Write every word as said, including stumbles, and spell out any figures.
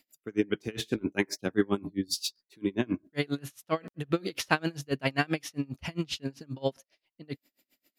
for the invitation, and thanks to everyone who's tuning in. Great. Let's start. The book examines the dynamics and tensions involved in the